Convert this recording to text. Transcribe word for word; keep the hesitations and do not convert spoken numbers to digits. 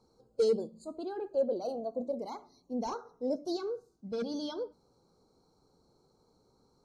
Table. So periodic டேபிள்ல இவங்க கொடுத்திருக்கிற இந்த லித்தியம், பெரிலியம்,